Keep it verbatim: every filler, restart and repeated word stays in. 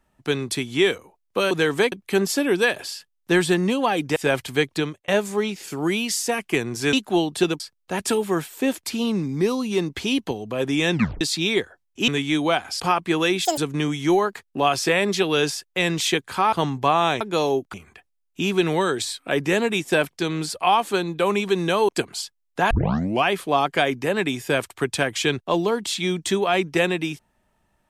happen to you, but their victim. Consider this. There's a new identity theft victim every three seconds equal to the... That's over fifteen million people by the end of this year. In the U S, populations of New York, Los Angeles, and Chicago combined. Even worse, identity theft victims often don't even know victims. That LifeLock Identity Theft Protection alerts you to identity